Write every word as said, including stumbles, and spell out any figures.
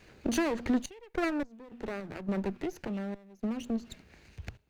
Джой, включи рекламу Сберпрайм. Одна подписка, новая возможность.